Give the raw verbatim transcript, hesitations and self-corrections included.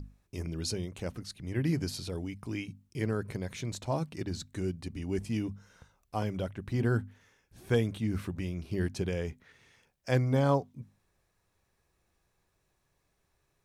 In the Resilient Catholics community, this is our weekly Inner Connections Talk. It is good to be with you. I'm Doctor Peter. Thank you for being here today. And now,